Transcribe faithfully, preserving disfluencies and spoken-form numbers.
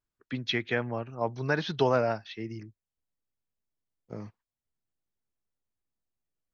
bin çeken var. Abi bunlar hepsi dolar ha, şey değil. Ha.